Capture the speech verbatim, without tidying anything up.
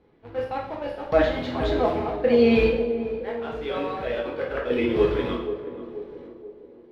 O pessoal que começou com a gente continuou com a Pri, né? Assim, eu nunca, eu nunca trabalhei em outro, não.